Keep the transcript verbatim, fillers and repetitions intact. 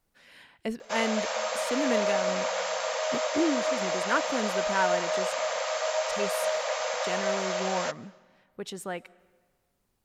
As, and cinnamon gum, excuse me, does not cleanse the palate. It just tastes generally warm, which is like